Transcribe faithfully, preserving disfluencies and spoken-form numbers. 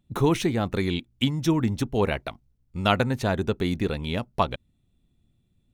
ഘോഷയാത്രയിൽ ഇഞ്ചോടിഞ്ച് പോരാട്ടം നടനചാരുത പെയ്തിറങ്ങിയ പകൽ